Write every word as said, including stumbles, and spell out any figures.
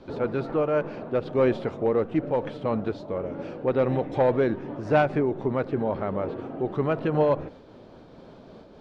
دست داره، دستگاه استخباراتی پاکستان دست داره و در مقابل ضعف حکومت ما هم است. حکومت ما